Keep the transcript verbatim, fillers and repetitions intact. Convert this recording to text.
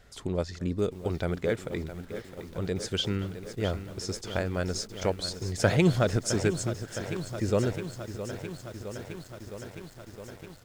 tun, was ich liebe und damit Geld verdienen. Und inzwischen, ja, ist es Teil meines Jobs, in dieser Hängematte zu sitzen. Die Sonne.